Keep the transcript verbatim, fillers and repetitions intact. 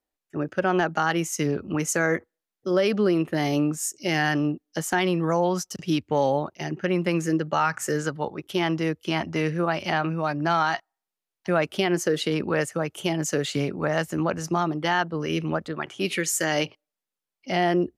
and we put on that bodysuit and we start labeling things and assigning roles to people and putting things into boxes of what we can do, can't do, who I am, who I'm not, who I can associate with, who I can't associate with, and what does mom and dad believe, and what do my teachers say. And